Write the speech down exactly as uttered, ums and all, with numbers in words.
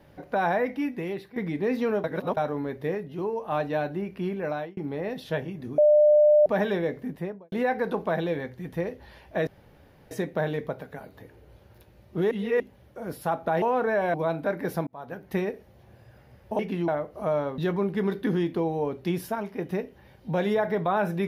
लगता है कि देश के गिनेस यूनिवर्सिटी में थे जो आजादी की लड़ाई में शहीद हुए पहले व्यक्ति थे। बलिया के तो पहले व्यक्ति थे, ऐसे पहले पत्रकार थे। वे ये साप्ताहिक और युगांतर के संपादक थे। जब उनकी मृत्यु हुई तो वो तीस साल के थे। बलिया के बांसडीह